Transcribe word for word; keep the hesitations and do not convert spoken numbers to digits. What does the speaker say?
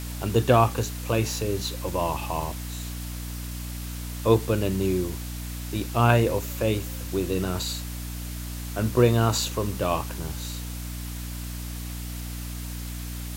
and the darkest places of our hearts. Open anew the eye of faith within us, and bring us from darkness